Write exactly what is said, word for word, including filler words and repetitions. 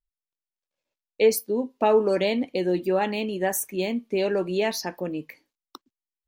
Ez du Pauloren edo Joanen idazkien teologia sakonik.